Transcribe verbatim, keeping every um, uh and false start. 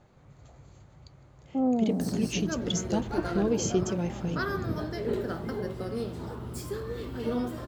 Переподключите приставку к новой сети wi-fi